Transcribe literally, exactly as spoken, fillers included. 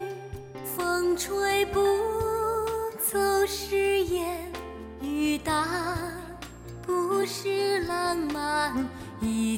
风吹不走誓言，雨打不是浪漫。一